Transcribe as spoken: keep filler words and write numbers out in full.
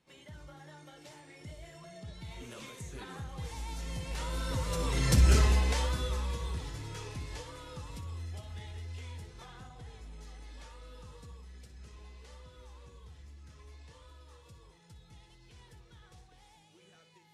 Number two.